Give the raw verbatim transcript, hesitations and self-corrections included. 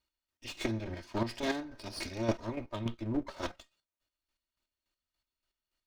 Ich könnte mir vorstellen, dass Lea irgendwann genug hat.